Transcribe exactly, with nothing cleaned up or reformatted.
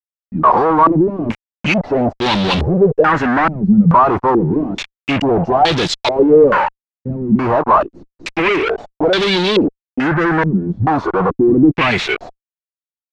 A whole lot of love. You transform one hundred thousand miles in a body full of rust into a drive that's all your own. L E D headlights, speakers, whatever you need. eBay members, massive at affordable prices.